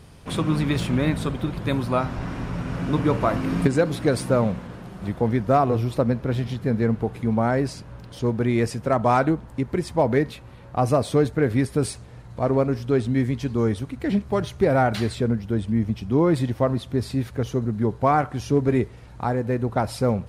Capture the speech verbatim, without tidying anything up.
Sobre os investimentos, sobre tudo que temos lá no Bioparque. Fizemos questão de convidá-lo justamente para a gente entender um pouquinho mais sobre esse trabalho e principalmente as ações previstas para o ano de dois mil e vinte e dois. O que, que a gente pode esperar desse ano de dois mil e vinte e dois e de forma específica sobre o Bioparque, sobre a área da educação?